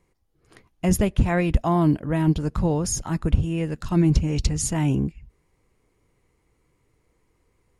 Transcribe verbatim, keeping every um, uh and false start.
As they carried on round the course, I could hear the commentators saying,